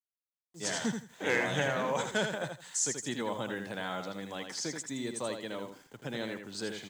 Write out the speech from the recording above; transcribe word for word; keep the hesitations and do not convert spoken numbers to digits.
Yeah. You know, sixty to one hundred ten hours. I mean, like sixty, it's like, you know, depending on your position,